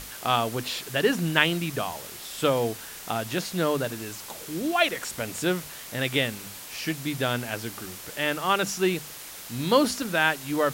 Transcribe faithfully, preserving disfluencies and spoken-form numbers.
uh, which that is ninety dollars. So uh, just know that it is quite expensive, and again, should be done as a group. And honestly, most of that you are